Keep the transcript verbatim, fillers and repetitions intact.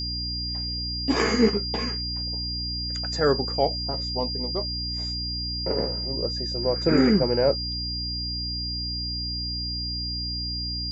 A terrible cough, that's one thing I've got. Uh, I see some artillery coming out.